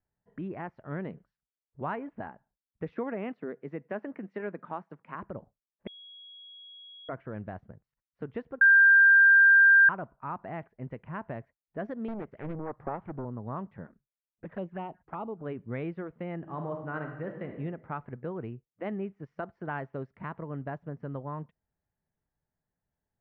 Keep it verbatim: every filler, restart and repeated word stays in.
B S earnings. Why is that? The short answer is it doesn't consider the cost of capital. Structure investments. So just put a lot of OpEx into CapEx doesn't mean it's any more profitable in the long term, because that probably razor-thin, almost non-existent unit profitability then needs to subsidize those capital investments in the long term.